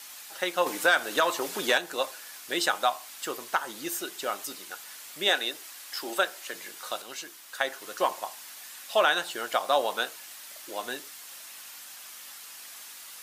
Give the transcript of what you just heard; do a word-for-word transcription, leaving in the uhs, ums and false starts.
Take exam 的要求不严格，没想到就这么大意一次，就让自己呢面临处分，甚至可能是开除的状况。后来呢，学生找到我们，我们